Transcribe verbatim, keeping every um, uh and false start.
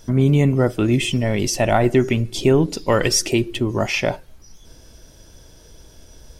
Armenian revolutionaries had either been killed or escaped to Russia.